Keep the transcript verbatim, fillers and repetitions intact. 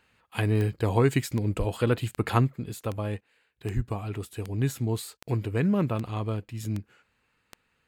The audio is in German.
Eine der häufigsten und auch relativ bekannten ist dabei der Hyperaldosteronismus. Und wenn man dann aber diesen